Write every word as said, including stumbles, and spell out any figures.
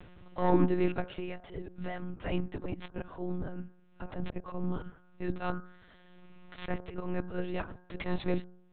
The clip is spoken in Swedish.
Om du vill vara kreativ, vänta inte på inspirationen att den ska komma, utan sätt igång och börja. Du kanske vill